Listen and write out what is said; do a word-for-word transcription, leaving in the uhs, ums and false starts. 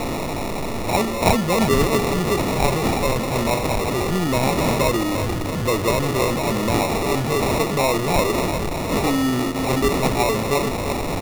I, I wonder if you just haven't learned enough how to not study the Gundam enough in, in our life to understand how important